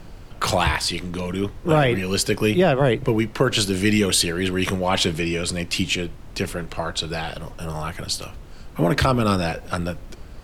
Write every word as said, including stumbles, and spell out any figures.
class you can go to, right? Realistically, yeah, right. But we purchased a video series where you can watch the videos and they teach you different parts of that and, and all that kind of stuff. I want to comment on that on the